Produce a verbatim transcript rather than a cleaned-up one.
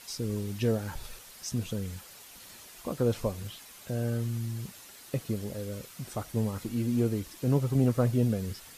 So, Giraffe, se não estou em erro. De qualquer das formas, um, aquilo era de facto uma máfia. E eu digo-te, eu nunca comi no Frankie and Benny's,